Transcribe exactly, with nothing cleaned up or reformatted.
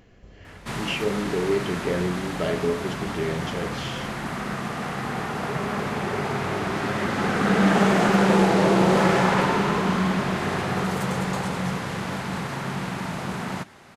Please show me the way to Galilee Bible Presbyterian Church.